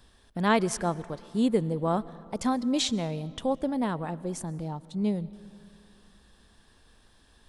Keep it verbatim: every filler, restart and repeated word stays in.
When I discovered what heathen they were, I turned missionary and taught them an hour every Sunday afternoon.